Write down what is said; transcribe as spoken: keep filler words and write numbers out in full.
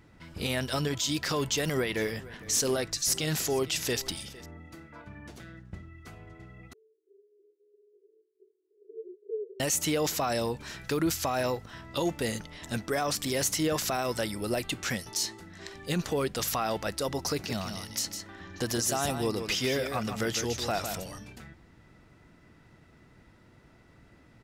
And under G-code generator, select SkinForge fifty. S T L file, go to File, Open, and browse the S T L file that you would like to print. Import the file by double-clicking on it. The design will appear on the virtual platform.